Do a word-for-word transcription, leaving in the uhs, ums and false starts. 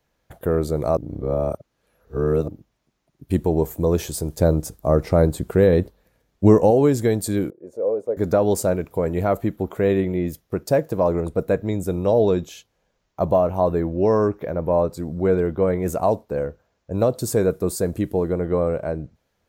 hackers and uh, or people with malicious intent are trying to create, we're always going to, it's always like a double-sided coin. You have people creating these protective algorithms, but that means the knowledge about how they work and about where they're going is out there. And not to say that those same people are going to go and